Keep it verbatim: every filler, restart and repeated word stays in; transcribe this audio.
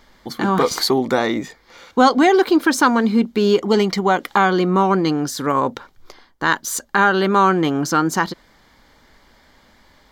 with oh, books all day. Well, we're looking for someone who'd be willing to work early mornings, Rob. That's early mornings on Saturday.